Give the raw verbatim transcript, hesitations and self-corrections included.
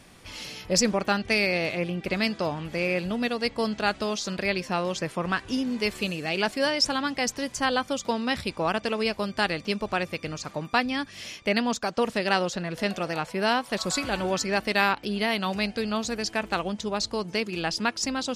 Es importante el incremento del número de contratos realizados de forma indefinida. Y la ciudad de Salamanca estrecha lazos con México. Ahora te lo voy a contar. El tiempo parece que nos acompaña. Tenemos catorce grados en el centro de la ciudad. Eso sí, la nubosidad irá, irá en aumento y no se descarta algún chubasco débil. Las máximas